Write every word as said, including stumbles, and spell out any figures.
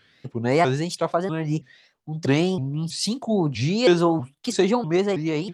né? E às vezes a gente tá fazendo ali um trem em cinco dias ou que seja um mês ali aí,